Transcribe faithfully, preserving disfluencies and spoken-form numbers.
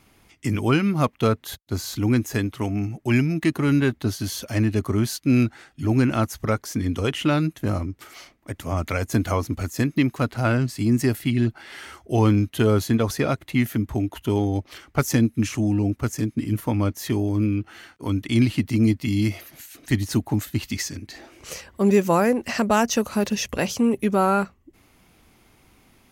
in Ulm, habe dort das Lungenzentrum Ulm gegründet. Das ist eine der größten Lungenarztpraxen in Deutschland. Wir haben etwa dreizehntausend Patienten im Quartal, sehen sehr viel und äh, sind auch sehr aktiv in puncto Patientenschulung, Patienteninformation und ähnliche Dinge, die für die Zukunft wichtig sind. Und wir wollen, Herr Bartschuk, heute sprechen über